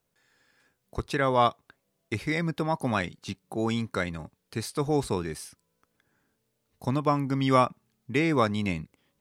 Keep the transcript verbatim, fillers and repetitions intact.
こちらは エフエム 苫小牧実行委員会のテスト放送です。この番組はれいわにねん